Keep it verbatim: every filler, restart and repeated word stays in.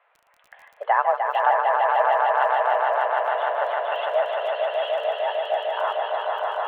Daraus